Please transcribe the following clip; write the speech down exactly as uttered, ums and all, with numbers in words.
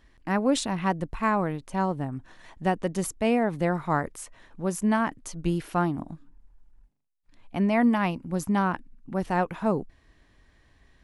I wish I had the power to tell them that the despair of their hearts was not to be final, and their night was not without hope.